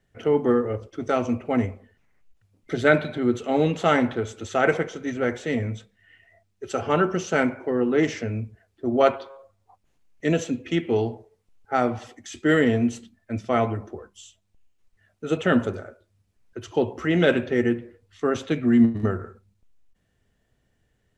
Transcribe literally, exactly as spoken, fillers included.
October of two thousand twenty, presented to its own scientists the side effects of these vaccines, it's one hundred percent correlation to what innocent people have experienced and filed reports. There's a term for that. It's called premeditated first degree murder.